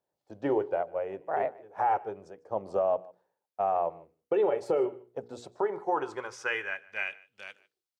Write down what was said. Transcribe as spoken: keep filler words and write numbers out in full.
to do it that way. It, right. it, it happens, it comes up. Um, but anyway, so if the Supreme Court is going to say that that that